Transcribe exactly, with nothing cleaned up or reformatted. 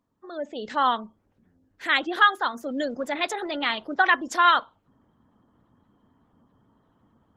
มือสีทองหายที่ห้องสองศูนย์หนึ่งคุณจะให้ฉันทำยังไงคุณต้องรับผิดชอบ